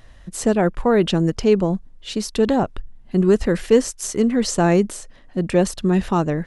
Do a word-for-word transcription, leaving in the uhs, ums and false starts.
set our porridge on the table, she stood up, and with her fists in her sides, addressed my father.